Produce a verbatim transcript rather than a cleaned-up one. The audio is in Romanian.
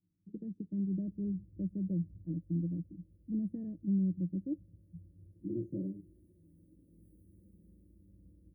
Putea și candidatul P S D, Alexandru Daciu. Bună seara, domnule profesor. Bună seara.